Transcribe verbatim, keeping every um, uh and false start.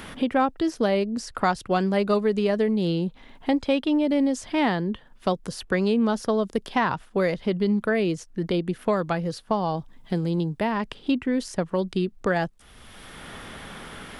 He dropped his legs, crossed one leg over the other knee, and taking it in his hand, felt the springy muscle of the calf where it had been grazed the day before by his fall, and leaning back, he drew several deep breaths.